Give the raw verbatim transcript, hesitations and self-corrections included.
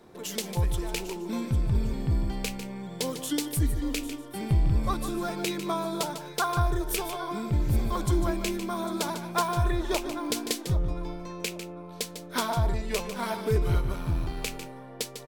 ojú mọ́tò ojú tí ojú ẹni máa la àrítọ́ ojú ẹni máa la àríyọ̀ àríyọ̀ àgbẹ̀ bàbá.